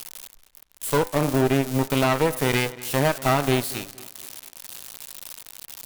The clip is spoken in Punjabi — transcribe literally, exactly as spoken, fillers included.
ਸੋ ਅੰਗੂਰੀ ਮੁਕਲਾਵੇ ਫੇਰੇ ਸ਼ਹਿਰ ਆ ਗਈ ਸੀ।